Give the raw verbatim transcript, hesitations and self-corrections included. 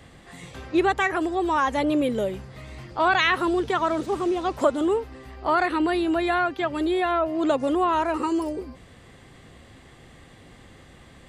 ये बता हमको मुआवजा नहीं मिल रही और हम क्या करो उसको हम यहाँ खोदनू और हम क्या वो लगनू और हम